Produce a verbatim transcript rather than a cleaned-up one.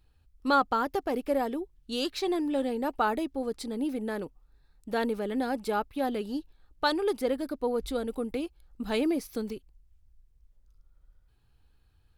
మా పాత పరికరాలు ఏ క్షణంలోనైనా పాడైపోవచ్చని విన్నాను. దానివలన జాప్యాలయి, పనులు జరగకపోవచ్చు అనుకుంటే భయమేస్తుంది.